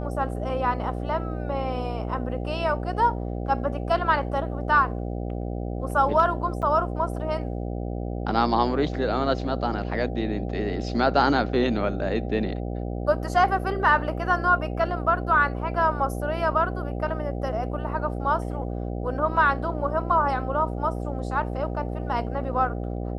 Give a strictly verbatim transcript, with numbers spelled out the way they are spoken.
مسلسل يعني افلام امريكيه وكده كانت بتتكلم عن التاريخ بتاعنا، وصوروا جم صوروا في مصر هنا. انا ما عمريش للامانه سمعت عن الحاجات دي, دي انت سمعت عنها فين ولا ايه الدنيا؟ كنت شايفه فيلم قبل كده ان هو بيتكلم برضو عن حاجه مصريه، برضو بيتكلم ان التر... كل حاجه في مصر، وان هم عندهم مهمه وهيعملوها في مصر ومش عارفه ايه، وكان فيلم اجنبي برضو.